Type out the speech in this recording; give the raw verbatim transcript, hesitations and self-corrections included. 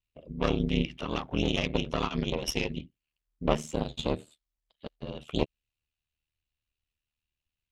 بالدي طلع كل اللعيبه اللي طالعه من اللمسيه دي. بس انا شايف آه، فليك